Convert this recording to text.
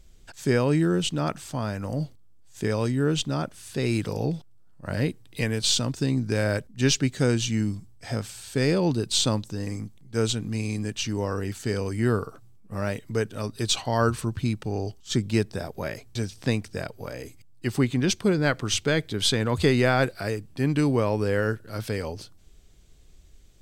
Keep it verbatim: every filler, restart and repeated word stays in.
Failure is not final. Failure is not fatal, right? And it's something that just because you have failed at something doesn't mean that you are a failure, all right? But uh, it's hard for people to get that way, to think that way. If we can just put in that perspective, saying, okay, yeah, I, I didn't do well there, I failed.